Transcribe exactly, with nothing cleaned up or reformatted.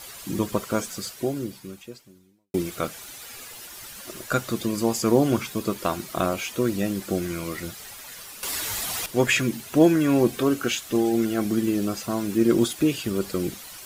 до подкаста вспомнить, но честно не могу никак. Как кто-то назывался Рома, что-то там, а что я не помню уже. В общем, помню только, что у меня были на самом деле успехи в этом